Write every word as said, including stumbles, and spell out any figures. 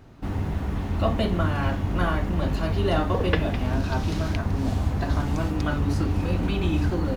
ก็เป็นมานานเหมือนครั้งที่แล้วก็เป็นแบบนี้ครับที่มาหาคุณหมอแต่คราวนี้มันมันรู้สึกไม่ไม่ดีขึ้นเลย